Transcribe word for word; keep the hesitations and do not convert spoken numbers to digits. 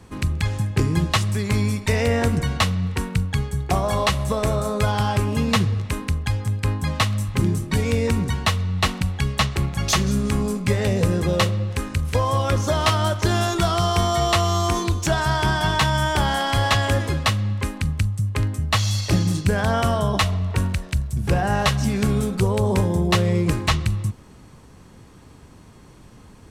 It's the end of the line. We've been together for such a long time, and now that you go away,